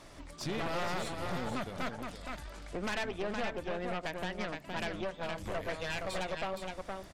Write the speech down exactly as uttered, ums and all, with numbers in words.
Sí, es maravilloso, que todo el mismo castaño, maravilloso, profesional como la copa, como la copa.